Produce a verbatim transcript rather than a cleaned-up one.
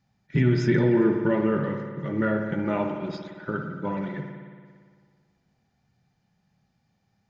He was the older brother of American novelist Kurt Vonnegut.